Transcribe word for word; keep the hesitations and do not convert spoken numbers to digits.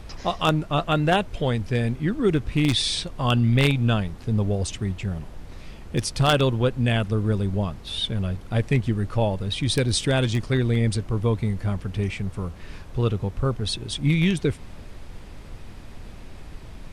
On on that point, then, you wrote a piece on May ninth in the Wall Street Journal. It's titled What Nadler Really Wants, and I, I think you recall this. You said his strategy clearly aims at provoking a confrontation for political purposes. You used the